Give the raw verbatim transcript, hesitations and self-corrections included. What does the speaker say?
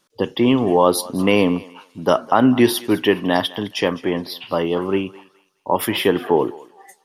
The team was named the undisputed national champions by every official poll.